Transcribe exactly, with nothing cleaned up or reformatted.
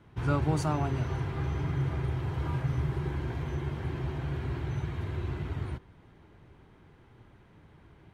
Giờ vô sao anh ạ?